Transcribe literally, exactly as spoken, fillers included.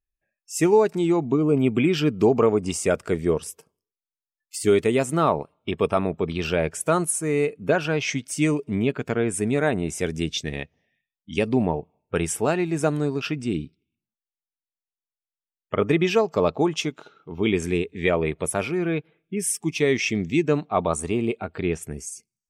Село от нее было не ближе доброго десятка верст. Все это я знал, и потому, подъезжая к станции, даже ощутил некоторое замирание сердечное. Я думал, прислали ли за мной лошадей. Продребезжал колокольчик, вылезли вялые пассажиры и с скучающим видом обозрели окрестность.